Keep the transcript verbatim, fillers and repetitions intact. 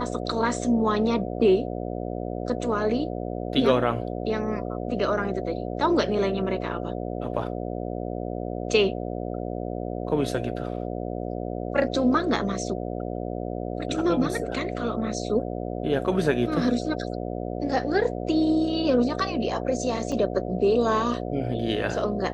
sekelas semuanya D kecuali tiga yang, orang yang tiga orang itu tadi. Tahu nggak nilainya mereka apa? Apa? C. Kok bisa gitu? Percuma nggak masuk. Percuma Kenapa banget bisa? Kan kalau masuk. Iya, kok bisa gitu? Nah, harusnya nggak ngerti. Harusnya kan yang diapresiasi dapat B lah. Hmm, iya. So enggak